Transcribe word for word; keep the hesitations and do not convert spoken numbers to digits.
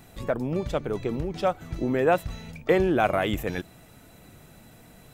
Necesitar mucha, pero que mucha humedad en la raíz, en el